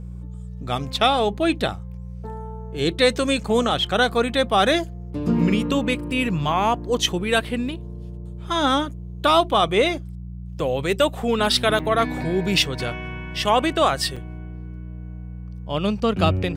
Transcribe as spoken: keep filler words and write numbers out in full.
গামছা ও পইটা এতে তুমি খুন আস্কারা করিতে পারে? মৃত ব্যক্তির মাপ ও ছবি রাখেননি? হ্যাঁ, তাও পাবে। তবে তো খুন আস্কারা করা খুবই সোজা, সবই তো আছে। অনন্তর কাঁপতেন